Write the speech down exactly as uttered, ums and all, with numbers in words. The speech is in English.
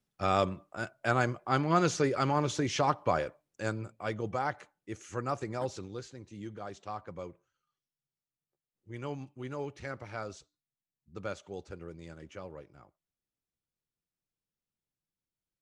Um, and I'm, I'm honestly, I'm honestly shocked by it. And I go back, if for nothing else, and listening to you guys talk about, we know, we know Tampa has the best goaltender in the N H L right now.